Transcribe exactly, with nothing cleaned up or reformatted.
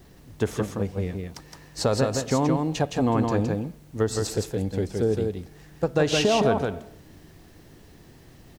differently, differently here. So, so that's, that's John, John chapter nineteen, nineteen verses fifteen through thirty. But they, but they shouted, shouted